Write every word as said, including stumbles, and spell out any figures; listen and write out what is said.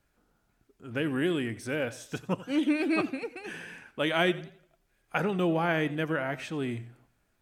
they really exist. Like I, I don't know why I never actually